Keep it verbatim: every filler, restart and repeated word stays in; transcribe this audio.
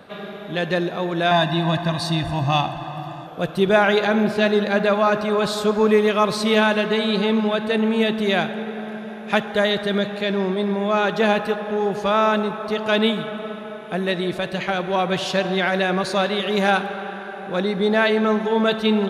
لدى الأولاد وترسيخها، واتباع أمثل الأدوات والسبل لغرسها لديهم وتنميتها حتى يتمكنوا من مواجهة الطوفان التقني الذي فتح أبواب الشر على مصاريعها، ولبناء منظومة